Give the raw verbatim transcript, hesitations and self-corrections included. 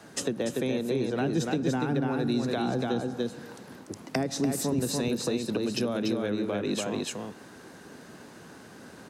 that that fan is. And I just think that I'm one of these guys that's actually from the same place that the majority of everybody is from.